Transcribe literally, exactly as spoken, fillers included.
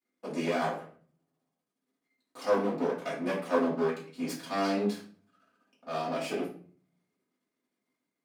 of the hour. Cardinal Burke. I've met Cardinal Burke. He's kind. Um, I should have